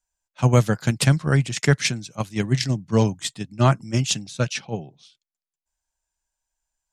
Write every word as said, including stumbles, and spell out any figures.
However, contemporary descriptions of the original brogues did not mention such holes.